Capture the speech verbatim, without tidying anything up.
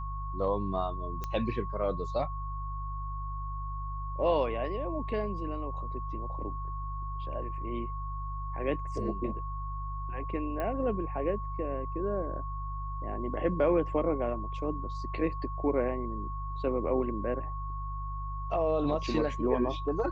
اللي هو ما ما بتحبش الفرادة صح؟ اه يعني ممكن انزل انا وخطيبتي نخرج، مش عارف ايه، حاجات زي مم. كده. لكن اغلب الحاجات ك- كده يعني. بحب قوي اتفرج على ماتشات، بس كرهت الكوره يعني من بسبب اول امبارح اه، ماتش الماتش الأخير برشلونه. مش كده؟